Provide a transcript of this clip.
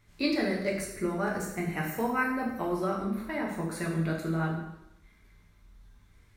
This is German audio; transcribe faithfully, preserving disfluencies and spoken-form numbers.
Internet Explorer ist ein hervorragender Browser, um Firefox herunterzuladen.